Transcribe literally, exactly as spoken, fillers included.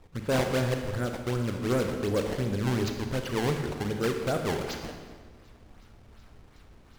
Without that, perhaps born the grudge for what seemed to me as perpetual interest in the great capitalist.